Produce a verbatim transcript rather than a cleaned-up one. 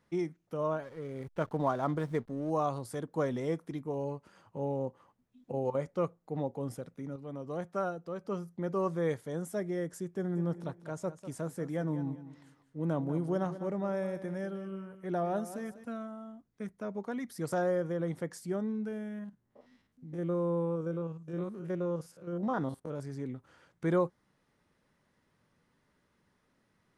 Y todas eh, estas como alambres de púas o cercos eléctricos o, o estos como concertinos. Bueno, toda esta- todos estos métodos de defensa que existen en nuestras casas quizás serían un- una muy buena forma de detener el avance de esta, de esta apocalipsis, o sea, de, de la infección de, de, lo- de los, de los, de los eh, humanos, por así decirlo. Pero